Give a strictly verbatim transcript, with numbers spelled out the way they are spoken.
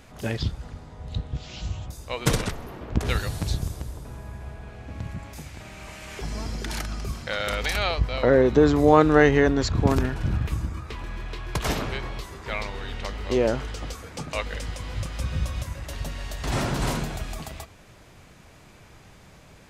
Nice. Oh, there's one. There we go. Uh, I think, oh, that Alright, there's one right here in this corner. Okay. I don't know where you're talking about. Yeah. Okay.